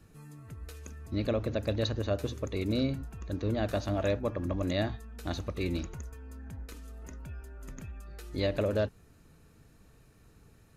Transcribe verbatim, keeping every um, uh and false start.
Ini kalau kita kerja satu-satu seperti ini tentunya akan sangat repot teman-teman ya. Nah seperti ini ya. Kalau udah